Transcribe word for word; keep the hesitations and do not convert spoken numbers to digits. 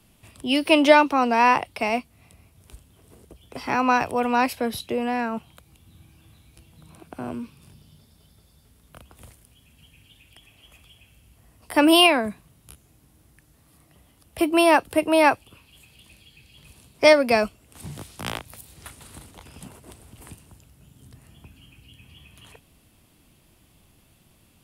You can jump on that, okay. How am I, what am I supposed to do now? Um, come here. Pick me up, pick me up. There we go.